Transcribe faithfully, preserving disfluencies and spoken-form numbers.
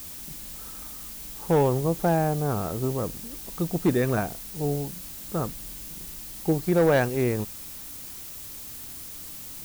โหมันก็แฟนอ่ะคือแบบคือกูผิดเองแหละกูแบบกูคิดระแวงเอง